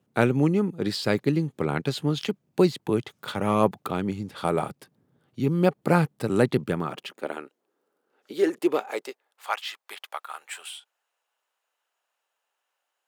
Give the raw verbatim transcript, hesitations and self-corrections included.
Aluminium ری cycling plants منٛز چھ پٔزۍ پٲٹھۍ خراب کامہ ہٕنٛدۍ حالات یم مےٚ پرٛیتھ لٹہ بیمار چھ کران ییٚلہ تہ بہٕ اتہ فرشہِ پیٚٹھۍ پکان چھس۔